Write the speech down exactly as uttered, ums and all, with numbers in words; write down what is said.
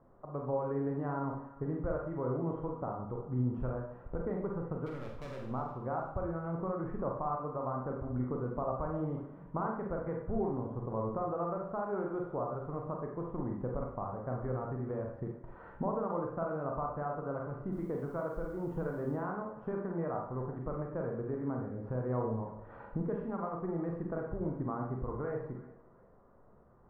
Volley Legnano e l'imperativo è uno soltanto: vincere, perché in questa stagione la squadra di Marco Gaspari non è ancora riuscito a farlo davanti al pubblico del Palapanini, ma anche perché, pur non sottovalutando l'avversario, le due squadre sono state costruite per fare campionati diversi. Modena vuole stare nella parte alta della classifica e giocare per vincere. Legnano cerca il miracolo che gli permetterebbe di rimanere in Serie A uno. In cascina vanno quindi messi tre punti, ma anche i progressi